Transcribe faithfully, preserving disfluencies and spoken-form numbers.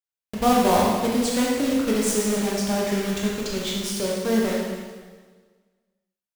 Above all, it had strengthened the criticism against our dream interpretation still further.